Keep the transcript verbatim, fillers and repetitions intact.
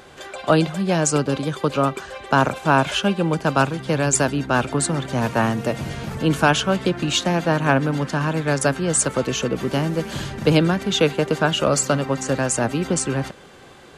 آیین‌های عزاداری خود را بر فرش‌های متبرک رضوی برگزار کردند. این فرش‌ها که پیشتر در حرم مطهر رضوی استفاده شده بودند، به همت شرکت فرش آستان قدس رضوی به صورت